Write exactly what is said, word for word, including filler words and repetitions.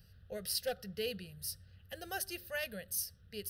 or obstructed day beams, and the musty fragrance, be it